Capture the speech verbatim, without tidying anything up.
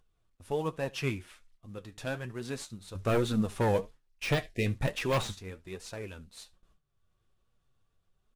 The fall of their chief and the determined resistance of those in the fort checked the impetuosity of the assailants.